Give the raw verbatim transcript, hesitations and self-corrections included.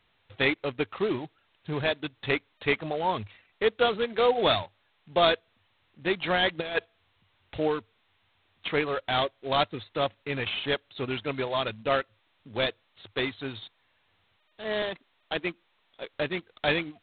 fate of the crew who had to take take them along. It doesn't go well, but they drag that poor trailer out, lots of stuff in a ship, so there's going to be a lot of dark, wet spaces. Eh, I think I think I think